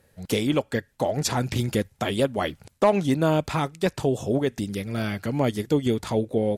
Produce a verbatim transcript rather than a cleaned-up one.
紀錄嘅港產片嘅第一位。當然啦，拍一套好嘅電影咧，咁啊亦都要透過